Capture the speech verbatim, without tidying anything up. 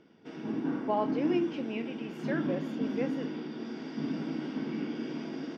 While doing community service, he visited